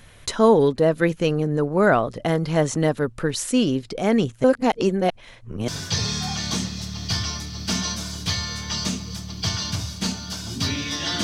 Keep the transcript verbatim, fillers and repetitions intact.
told everything in the world and has never perceived anything in the